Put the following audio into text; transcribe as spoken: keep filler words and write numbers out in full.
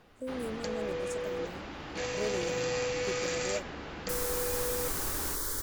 พรุ่งนี้มีมอนิเทศกาลนะ รู้หรือยัง ติดยาวด้วย